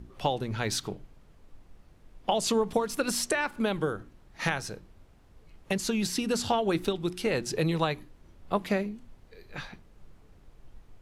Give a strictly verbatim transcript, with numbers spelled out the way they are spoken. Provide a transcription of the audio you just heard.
Paulding High School. Also reports that a staff member has it. And so you see this hallway filled with kids, and you're like, okay,